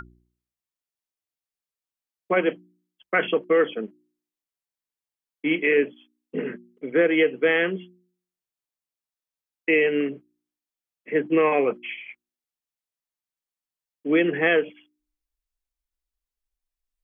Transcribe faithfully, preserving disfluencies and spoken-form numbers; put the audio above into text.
quite a special person. He is very advanced in his knowledge. Wynne has